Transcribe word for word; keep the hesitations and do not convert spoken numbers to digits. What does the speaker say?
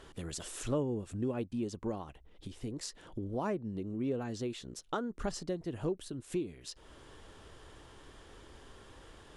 There is a flow of new ideas abroad, he thinks, widening realizations, unprecedented hopes and fears.